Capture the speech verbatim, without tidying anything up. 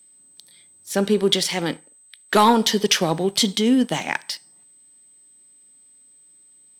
Some people just haven't gone to the trouble to do that.